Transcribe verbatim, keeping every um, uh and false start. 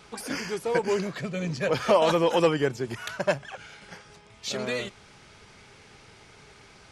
Boksör videosu ama boynum kırıldan önce. o, da, o da bir gerçek. Şimdi...